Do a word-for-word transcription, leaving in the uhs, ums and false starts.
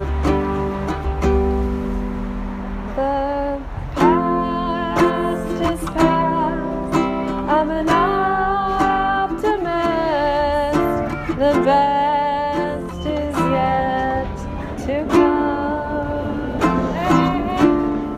The past is past. I'm an optimist. The best is yet to come.